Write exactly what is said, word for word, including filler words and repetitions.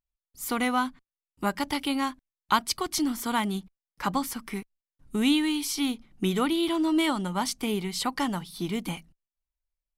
それは若竹があちこちの空にか細く初々しい緑色の芽を伸ばしている初夏の昼で、